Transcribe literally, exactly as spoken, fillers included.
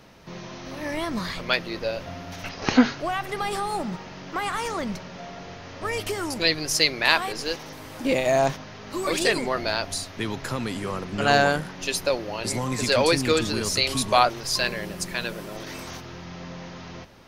Where am I? I might do that. What happened to my home? My island? Riku! It's not even the same map, I... is it? Yeah. Who I wish they had more maps. They will come at you out of nowhere. Uh, Just the one. As long as you it always goes to, to the same the spot in the center, and it's kind of annoying.